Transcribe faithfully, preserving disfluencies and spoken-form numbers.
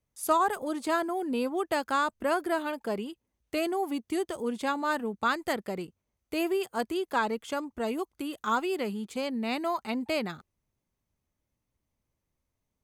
સૌર ઊર્જાનું નેવું ટકા પ્રગ્રહણ કરી તેનું વિદ્યુત ઊર્જામાં રૂપાંતર કરે, તેવી અતિ કાર્યક્ષમ પ્રયુક્તિ આવી રહી છે નેનો એન્ટેના.